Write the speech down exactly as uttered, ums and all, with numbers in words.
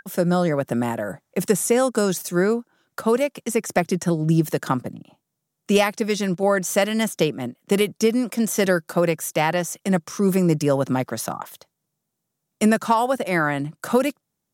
familiar with the matter, if the sale goes through, Kotick is expected to leave the company. The Activision board said in a statement that it didn't consider Kotick's status in approving the deal with Microsoft. In the call with Aaron, Kotick